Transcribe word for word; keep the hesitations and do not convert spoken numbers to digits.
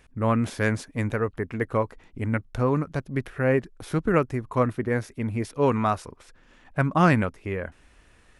"Nonsense," interrupted Lecoq in a tone that betrayed superlative confidence in his own muscles. "Am I not here?"